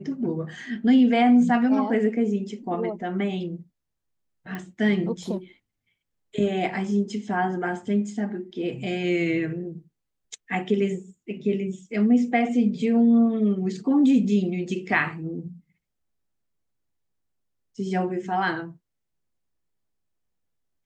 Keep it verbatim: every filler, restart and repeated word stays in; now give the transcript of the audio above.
muito boa. No inverno, sabe uma É, coisa que a gente come boa. também O quê? bastante? É, a gente faz bastante, sabe o quê? É, aqueles, aqueles, é uma espécie de um escondidinho de carne. Você já ouviu falar?